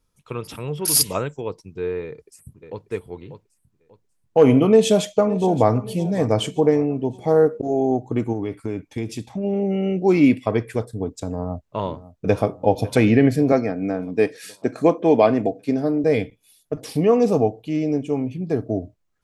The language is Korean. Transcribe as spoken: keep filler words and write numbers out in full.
그런 장소도 좀 많을 것 같은데 어때 거기? 어, 인도네시아 식당도 많긴 해. 나시고랭도 팔고, 그리고 왜 그 돼지 통구이 바베큐 같은 거 있잖아. 어. 내가 어, 갑자기 이름이 생각이 안 나는데, 근데 그것도 많이 먹긴 한데, 두 명에서 먹기는 좀 힘들고,